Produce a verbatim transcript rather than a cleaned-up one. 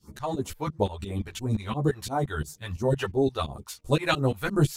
college football game between the Auburn Tigers and Georgia Bulldogs, played on November